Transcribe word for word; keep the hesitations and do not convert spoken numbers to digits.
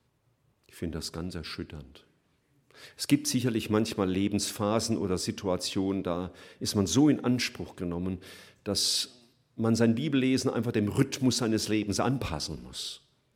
Ich finde das ganz erschütternd. Es gibt sicherlich manchmal Lebensphasen oder Situationen, da ist man so in Anspruch genommen, dass man sein Bibellesen einfach dem Rhythmus seines Lebens anpassen muss.